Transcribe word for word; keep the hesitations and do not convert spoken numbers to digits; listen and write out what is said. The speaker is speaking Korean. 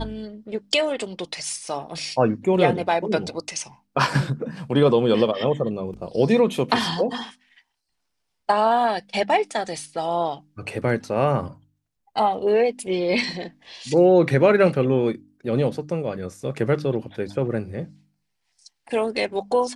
한 육 개월 정도 됐어. 아, 육 개월이나 미안해, 말 몇 주 됐어? 못해서. 응. 우리가 너무 연락 안 하고 살았나 보다. 어디로 취업했어? 나 개발자 됐어. 아, 개발자. 아, 의외지. 너 개발이랑 별로 연이 없었던 거 아니었어? 개발자로 갑자기 취업을 했네. 그러게, 먹고